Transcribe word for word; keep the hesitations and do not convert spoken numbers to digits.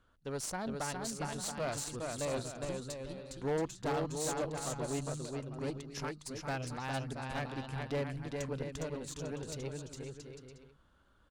There were sandbanks interspersed with layers of peat, brought down, swept by the wind, by the wind, great tracts of barren land, apparently condemned to an eternal sterility.